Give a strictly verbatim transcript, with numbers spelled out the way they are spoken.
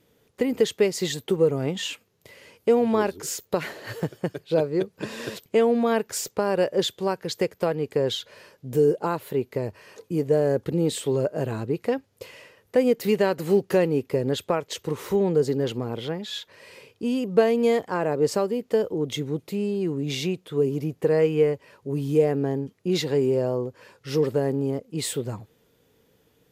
trinta espécies de tubarões. É um mar que separa... Já viu? É um mar que separa as placas tectónicas de África e da Península Arábica. Tem atividade vulcânica nas partes profundas e nas margens e banha a Arábia Saudita, o Djibouti, o Egito, a Eritreia, o Iémen, Israel, Jordânia e Sudão.